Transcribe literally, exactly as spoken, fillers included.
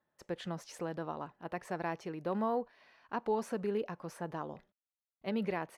Bezpečnosť sledovala a tak sa vrátili domov a pôsobili ako sa dalo. Emigrácia